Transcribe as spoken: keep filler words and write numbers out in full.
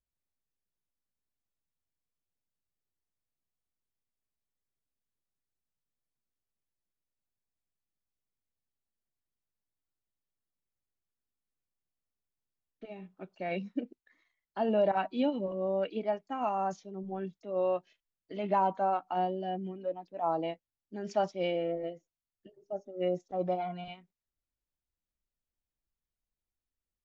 Sì, ok. Allora, io in realtà sono molto legata al mondo naturale. Non so se, non so se stai bene.